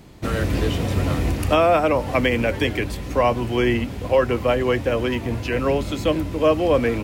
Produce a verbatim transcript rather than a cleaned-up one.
Air conditions or not? Uh, I don't. I mean, I think it's probably hard to evaluate that league in general to some level. I mean,